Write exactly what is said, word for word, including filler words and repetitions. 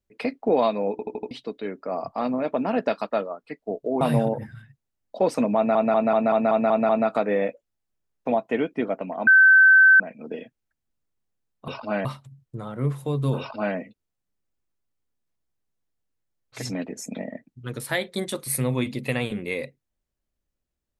結構あの、人というか、あの、やっぱ慣れた方が結構多い、あの、はいはいはい、コースの真ん中、な、な、な、な、な、な、中で止まってるっていう方もあんまりないので、あ、はい。あ、なるほど。はい。おすすめですね。なんか最近ちょっとスノボ行けてないんで、